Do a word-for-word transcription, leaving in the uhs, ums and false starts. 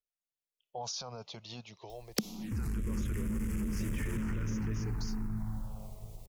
Ancien atelier du Grand Métropolitain de Barcelone, situé place Lesseps.